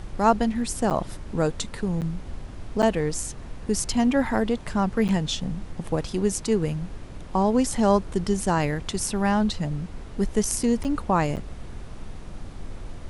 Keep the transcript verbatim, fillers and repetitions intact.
Robin herself wrote to Coombe letters whose tender-hearted comprehension of what he was doing always held the desire to surround him with this soothing quiet